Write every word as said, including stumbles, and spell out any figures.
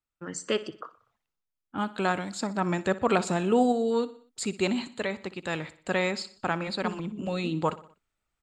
estético. Ah, claro, exactamente, por la salud, si tienes estrés, te quita el estrés. Para mí eso era muy, muy Ujú. importante.